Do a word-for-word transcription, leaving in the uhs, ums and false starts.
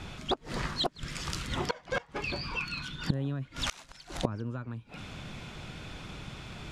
Đây anh em ơi, quả rừng rạc này.